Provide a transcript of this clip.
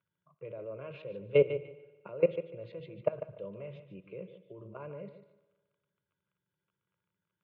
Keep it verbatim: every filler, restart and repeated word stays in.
per a donar servei a les necessitats domèstiques urbanes